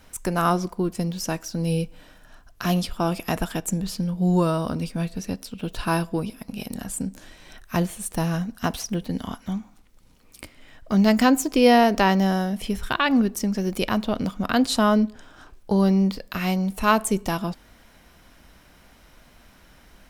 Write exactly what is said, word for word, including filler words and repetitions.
ist genauso gut, wenn du sagst, so, nee, eigentlich brauche ich einfach jetzt ein bisschen Ruhe und ich möchte das jetzt so total ruhig angehen lassen. Alles ist da absolut in Ordnung. Und dann kannst du dir deine vier Fragen bzw. die Antworten nochmal anschauen und ein Fazit daraus.